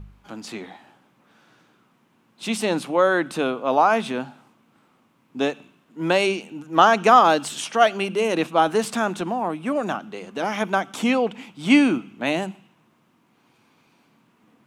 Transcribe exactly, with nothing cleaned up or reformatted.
happens here. She sends word to Elijah that may my gods strike me dead if by this time tomorrow you're not dead, that I have not killed you, man.